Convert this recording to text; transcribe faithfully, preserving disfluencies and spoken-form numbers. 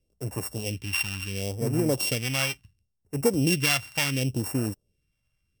interesting N P Cs, you know? Like, mm-hmm. even like Shovel Knight, it didn't need to have fun N P Cs.